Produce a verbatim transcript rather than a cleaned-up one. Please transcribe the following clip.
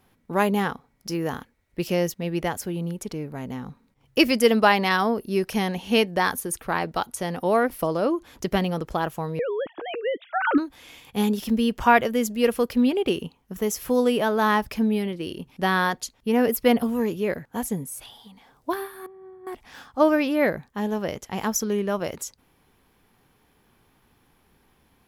right now, do that, because maybe that's what you need to do right now. If you didn't by now, you can hit that subscribe button or follow, depending on the platform you're listening this from, and you can be part of this beautiful community, of this fully alive community that, you know, it's been over a year. That's insane. What? Over a year. I love it. I absolutely love it.